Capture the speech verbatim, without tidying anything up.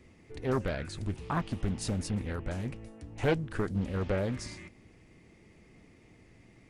airbags with occupant sensing airbag, head curtain airbags,